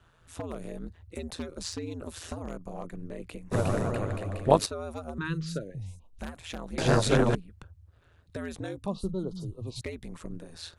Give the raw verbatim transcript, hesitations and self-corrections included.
Follow him into a scene of thorough bargain making. Whatsoever a man soweth, that shall he also reap. There is no possibility of escaping from this.